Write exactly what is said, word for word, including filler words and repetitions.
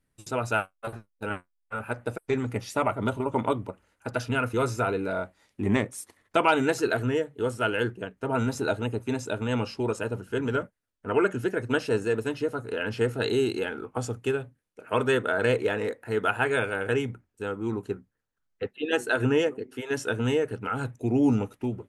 سبع ساعات. انا حتى فاكر ما كانش سبعه، كان بياخد رقم اكبر حتى عشان يعرف يوزع لل... للناس. طبعا الناس الاغنياء يوزع لعيلته يعني. طبعا الناس الاغنياء كانت في ناس اغنياء مشهوره ساعتها في الفيلم ده. انا بقول لك الفكره كانت ماشيه ازاي، بس انا شايفها يعني شايفها ايه يعني لو حصل كده الحوار ده يبقى رايق يعني، هيبقى حاجه غ- غريبه زي ما بيقولوا كده. كانت في ناس اغنياء كانت في ناس اغنياء كانت معاها قرون مكتوبه.